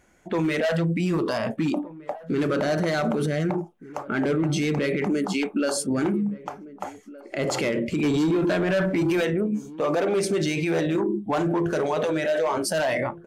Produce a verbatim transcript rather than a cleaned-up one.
तो मेरा जो P होता है, P मैंने बताया था आपको शायद अंडर रूट जे ब्रैकेट में J plus one H cat, ठीक है, यही होता है मेरा P की वैल्यू। तो अगर मैं इसमें J की वैल्यू वन पुट करूंगा तो मेरा जो आंसर आएगा